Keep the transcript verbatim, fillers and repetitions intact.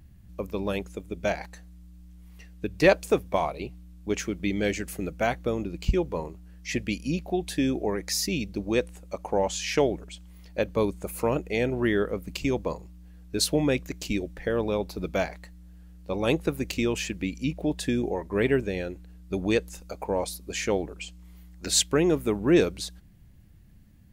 of the length of the back. The depth of body, which would be measured from the backbone to the keel bone, should be equal to or exceed the width across shoulders at both the front and rear of the keel bone. This will make the keel parallel to the back. The length of the keel should be equal to or greater than the width across the shoulders. The spring of the ribs